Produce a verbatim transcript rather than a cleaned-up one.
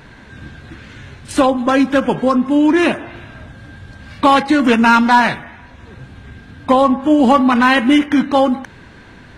សូម្បីតែប្រពន្ធពូនេះក៏ជាវៀតណាមដែរកូនពូហ៊ុនម៉ាណែតនេះគឺកូន